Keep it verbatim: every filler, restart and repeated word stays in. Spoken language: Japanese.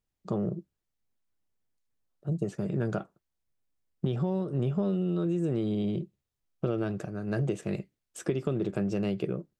かもう、なんていうんですかね、なんか、日本、日本のディズニーほどなんかな、なんていうんですかね、作り込んでる感じじゃないけど、